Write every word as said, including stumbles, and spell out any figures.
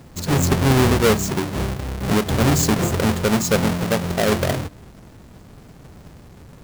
to Sydney University on the twenty-sixth and twenty-seventh of October.